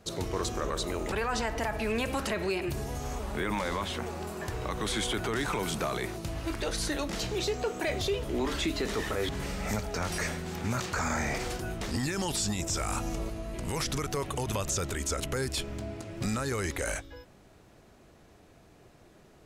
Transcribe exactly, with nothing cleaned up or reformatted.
Aspoň porozprávaš s Milou. Hovorila, že ja terapiu nepotrebujem. Vilma je vaša. Ako si ste to rýchlo vzdali? Doktor, sľubte mi, že to preží. Určite to preží. No tak, makaj. Nemocnica. Vo štvrtok o dvadsať tridsaťpäť na Jojke.